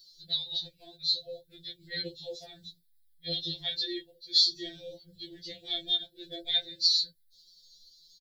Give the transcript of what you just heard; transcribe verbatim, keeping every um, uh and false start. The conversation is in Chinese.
直到我很忙的时候，根本没有做饭。没有做饭这一步，这十点后就会点外卖，会在外面吃。